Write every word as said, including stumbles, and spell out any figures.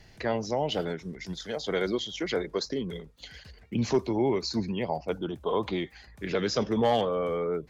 quinze ans, j'avais, je, je me souviens, sur les réseaux sociaux, j'avais posté une, une photo, euh, souvenir en fait de l'époque, et, et j'avais simplement euh,